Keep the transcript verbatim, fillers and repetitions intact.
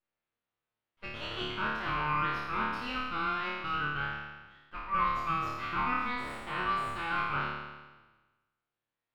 Countdown is brought to you by Motornet, the world's most powerful status satellite.